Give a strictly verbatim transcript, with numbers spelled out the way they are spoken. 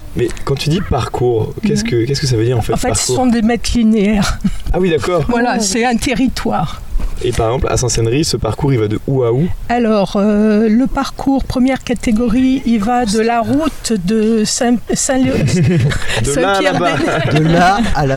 Mais quand tu dis parcours, qu'est-ce que, qu'est-ce que ça veut dire en fait? En fait, parcours ce sont des mètres linéaires. Ah oui, d'accord. Voilà, oh. C'est un territoire. Et par exemple, à Saint-Céneri, ce parcours, il va de où à où? Alors, euh, le parcours première catégorie, il va de la route de Saint- Saint- de Saint-Pierre là à là-bas. De là à là.